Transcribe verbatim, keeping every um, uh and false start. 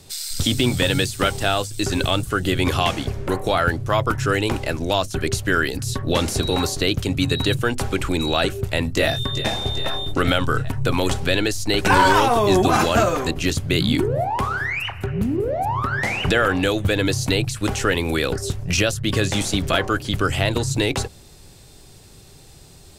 Keeping venomous reptiles is an unforgiving hobby, requiring proper training and lots of experience. One simple mistake can be the difference between life and death. death, death. Remember, the most venomous snake in the world is the one that just bit you. There are no venomous snakes with training wheels. Just because you see Viper Keeper handle snakes